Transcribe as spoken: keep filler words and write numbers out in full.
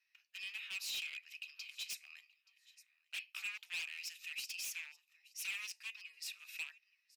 When in a house shared with a contentious woman, like cold water is a thirsty soul, Sarah's good news from afar